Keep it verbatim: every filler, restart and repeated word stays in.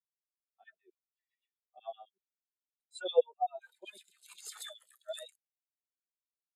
I do. Um, so uh, twenty fifteen, right?